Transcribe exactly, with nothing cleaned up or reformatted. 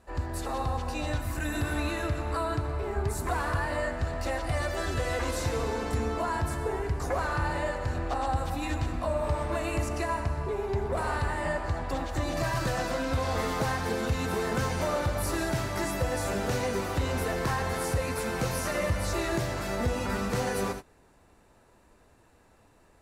Talking through you uninspired, can't ever let it show. Do what's required of you, always got me wired. Don't think I'll ever know if I could leave when I want to, cause there's so many things that I could say to upset you. Maybe there's a